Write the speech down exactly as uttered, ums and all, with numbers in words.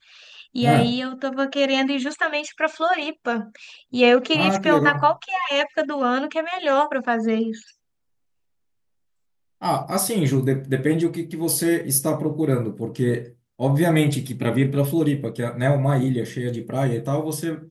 E Ah, aí eu tava querendo ir justamente para Floripa. E aí eu queria te ah, que perguntar legal. qual que é a época do ano que é melhor para fazer isso. Ah, assim, Ju, de- depende do que, que você está procurando, porque, obviamente, que para vir para Floripa, que é, né, uma ilha cheia de praia e tal, você